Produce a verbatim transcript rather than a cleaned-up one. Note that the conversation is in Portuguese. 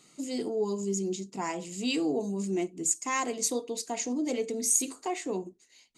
O vizinho de trás viu o movimento desse cara, ele soltou os cachorros dele. Ele tem uns cinco cachorros.